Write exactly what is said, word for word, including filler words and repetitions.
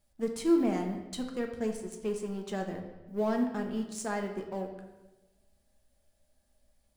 The two men took their places facing each other, one on each side of the oak.